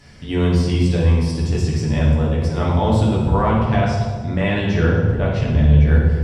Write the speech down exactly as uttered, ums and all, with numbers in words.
U M C studying statistics and analytics, and I'm also the broadcast manager, production manager